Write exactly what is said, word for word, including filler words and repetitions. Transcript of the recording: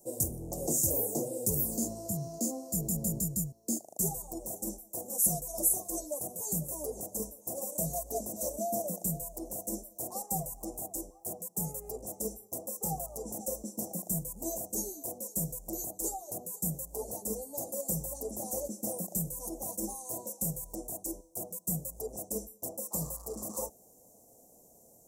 It's so weird. Nosotros somos los Pitbull, los reyes del perreo.